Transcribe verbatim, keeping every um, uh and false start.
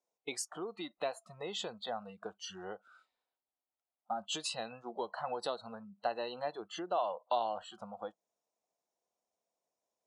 excluded destination 这样的一个值啊。之前如果看过教程的大家应该就知道哦是怎么回事。